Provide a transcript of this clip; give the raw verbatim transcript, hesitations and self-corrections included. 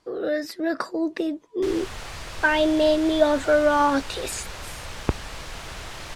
was recorded by many other artists.